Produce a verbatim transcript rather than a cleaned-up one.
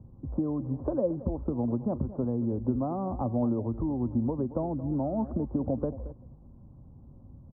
Météo du soleil pour ce vendredi, un peu de soleil demain, avant le retour du mauvais temps dimanche. Météo complète